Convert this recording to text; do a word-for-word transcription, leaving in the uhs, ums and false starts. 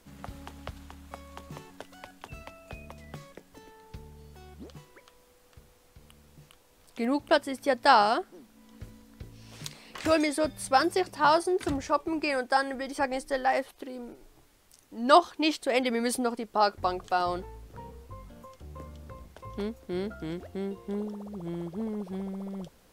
Genug Platz ist ja da. Ich hole mir so zwanzigtausend zum Shoppen gehen und dann würde ich sagen, ist der Livestream noch nicht zu Ende. Wir müssen noch die Parkbank bauen.